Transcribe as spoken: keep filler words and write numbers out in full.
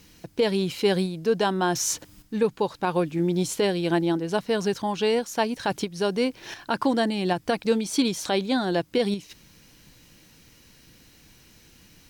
périphérie de Damas. Le porte-parole du ministère iranien des Affaires étrangères, Saïd Khatibzadeh, a condamné l'attaque de missiles israélien à la périphérie